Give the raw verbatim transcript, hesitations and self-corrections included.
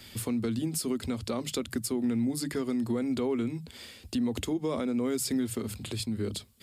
von Berlin zurück nach Darmstadt gezogenen Musikerin Gwen Dolan, die im Oktober eine neue Single veröffentlichen wird.